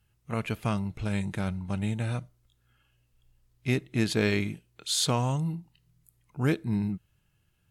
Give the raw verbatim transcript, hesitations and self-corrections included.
เราจะฟังเพลงกันวันนี้นะครับ It is a song written